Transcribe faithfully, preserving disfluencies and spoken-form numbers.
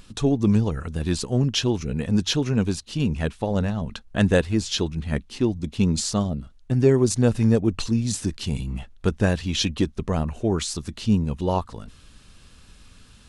told the miller that his own children and the children of his king had fallen out, and that his children had killed the king's son, and there was nothing that would please the king but that he should get the brown horse of the king of Lochlin.